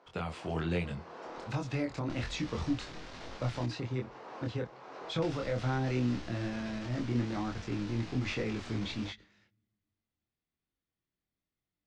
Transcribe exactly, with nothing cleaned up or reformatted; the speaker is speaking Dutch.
daarvoor lenen. Wat werkt dan echt supergoed? Waarvan zeg je, want je hebt zoveel ervaring uh, binnen marketing, binnen commerciële functies.